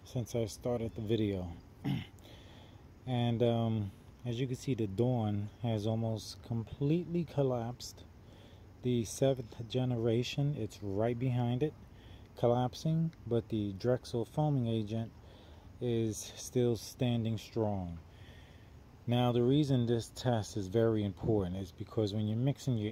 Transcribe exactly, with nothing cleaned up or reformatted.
since I started the video. And um, as you can see, the Dawn has almost completely collapsed. The seventh generation, it's right behind it, collapsing, but the Drexel foaming agent is still standing strong. Now the reason this test is very important is because when you're mixing your